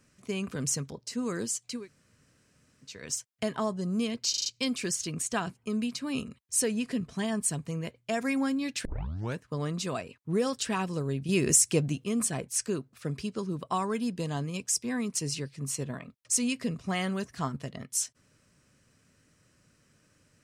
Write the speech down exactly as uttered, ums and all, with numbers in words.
Thing from simple tours to adventures and all the niche, interesting stuff in between. So you can plan something that everyone you're traveling with will enjoy. Real traveler reviews give the inside scoop from people who've already been on the experiences you're considering. So you can plan with confidence.